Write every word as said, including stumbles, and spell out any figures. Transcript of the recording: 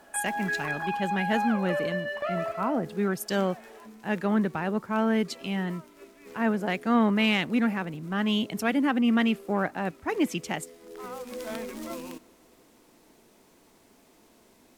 second child because my husband was in, in college. We were still uh, going to Bible college, and I was like, oh man, we don't have any money. And so I didn't have any money for a pregnancy test.